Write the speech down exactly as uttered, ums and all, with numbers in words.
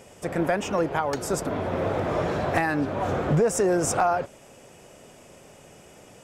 It's a conventionally powered system, and this is uh,